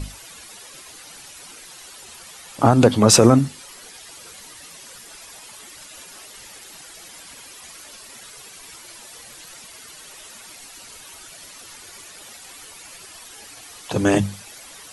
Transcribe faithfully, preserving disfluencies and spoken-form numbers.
عندك مثلا تمام.